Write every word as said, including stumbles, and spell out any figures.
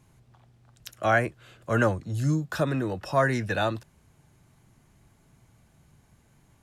All right? Or no, you coming to a party that I'm